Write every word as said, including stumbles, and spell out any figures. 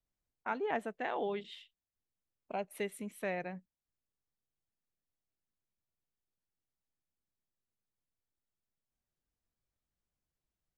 Aliás, até hoje, para ser sincera.